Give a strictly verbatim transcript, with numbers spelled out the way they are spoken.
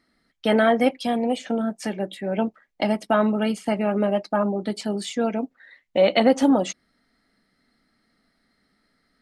Genelde hep kendime şunu hatırlatıyorum. Evet ben burayı seviyorum. Evet ben burada çalışıyorum. E, evet ama